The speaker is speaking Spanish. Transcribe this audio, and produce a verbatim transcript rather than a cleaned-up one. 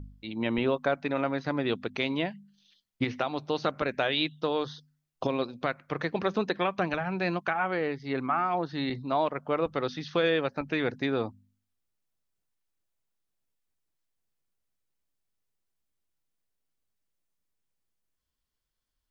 y mi amigo acá tenía una mesa medio pequeña y estábamos todos apretaditos con los, pa- ¿por qué compraste un teclado tan grande? No cabes, y el mouse, y no recuerdo, pero sí fue bastante divertido.